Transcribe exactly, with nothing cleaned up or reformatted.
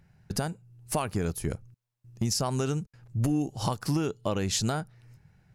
fark yaratıyor. İnsanların bu haklı arayışına